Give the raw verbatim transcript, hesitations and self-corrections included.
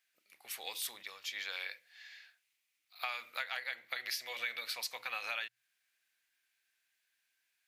Kufu odsúdil, čiže a ak, ak, ak by si možno niekto chcel Skokana zahradiť,